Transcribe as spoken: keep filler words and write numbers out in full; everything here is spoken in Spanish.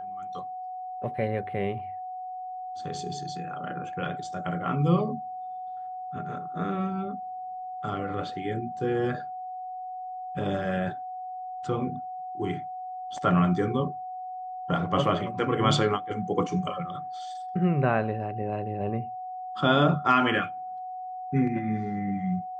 de momento. Ok, ok. Sí, sí, sí, sí. A ver, espera que está cargando. Ah, ah, ah. A ver, la siguiente. Eh, ton- Uy, esta no la entiendo. Espera, que paso a Ok. la siguiente porque me ha salido una que es un poco chunga, la verdad. Dale, dale, dale, dale. Ja- Ah, mira. Mm,